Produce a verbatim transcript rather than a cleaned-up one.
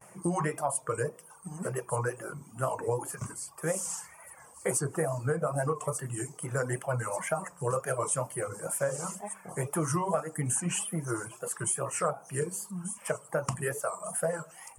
ou des temps spolettes, mmh. ça dépendait de, de l'endroit où c'était situé, et c'était emmené dans un autre atelier qui là, les prenait en charge pour l'opération qu'il y avait à faire, et toujours avec une fiche suiveuse, parce que sur chaque pièce, mmh. chaque tas de pièces à faire,